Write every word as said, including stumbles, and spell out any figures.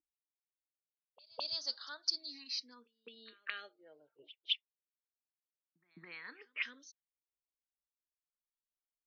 It is a continuation of the alveolar ridge. Then comes